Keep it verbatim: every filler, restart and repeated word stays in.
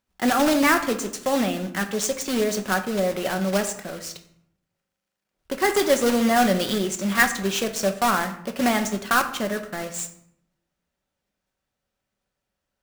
and only now takes its full name after sixty years of popularity on the West Coast. Because it is little known in the East and has to be shipped so far, it commands the top cheddar price.